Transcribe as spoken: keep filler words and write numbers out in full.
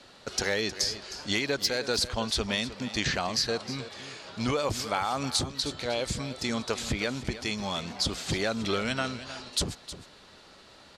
Trade. Jederzeit als Konsumenten die Chance hätten, nur auf Waren zuzugreifen, die unter fairen Bedingungen, zu fairen Löhnen, zu